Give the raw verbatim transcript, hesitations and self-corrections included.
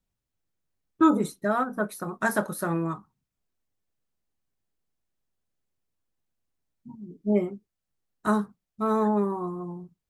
どうでしたさきさん、あさこさんは？うんねえ。あ、ああ。